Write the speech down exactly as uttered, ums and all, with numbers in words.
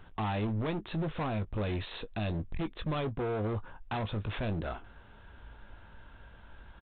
I went to the fireplace and picked my ball out of the fender.